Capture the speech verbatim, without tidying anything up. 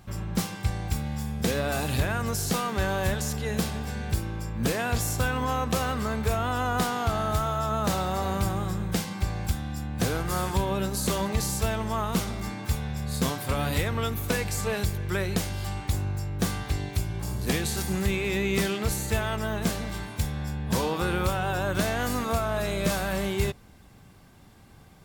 Det er henne som jeg elsker, det er Selma denne gang. Hun er vårens unge Selma, som fra himmelen fikk sitt blikk, krysset nye gyllene stjerner over hver en vei jeg gikk.